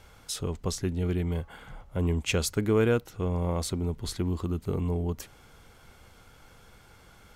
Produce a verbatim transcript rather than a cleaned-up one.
В последнее время о нем часто говорят, особенно после выхода нового